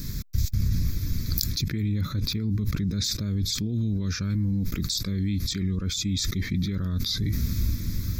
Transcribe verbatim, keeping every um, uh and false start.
Теперь я хотел бы предоставить слово уважаемому представителю Российской Федерации.